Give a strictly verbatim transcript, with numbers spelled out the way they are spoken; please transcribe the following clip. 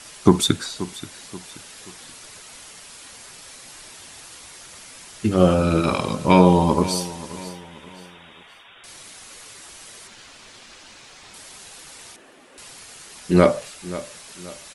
توب ستة. توب ستة. توب ستة. توب ستة. اه آه، أرسنال. لا لا لا.